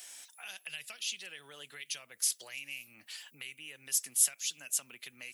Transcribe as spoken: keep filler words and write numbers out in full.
Uh, and I thought she did a really great job explaining maybe a misconception that somebody could make